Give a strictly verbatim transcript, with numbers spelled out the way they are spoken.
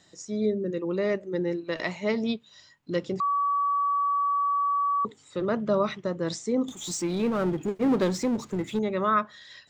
من الولاد من الأهالي، لكن في مادة واحدة درسين خصوصيين عند اتنين مدرسين مختلفين يا جماعة،